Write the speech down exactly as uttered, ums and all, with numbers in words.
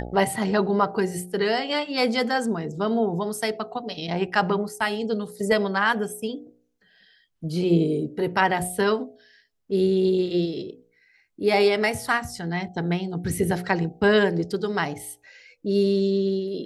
vai sair alguma coisa estranha e é Dia das Mães. Vamos, vamos sair para comer. Aí acabamos saindo, não fizemos nada assim de preparação e, e aí é mais fácil, né? Também não precisa ficar limpando e tudo mais. E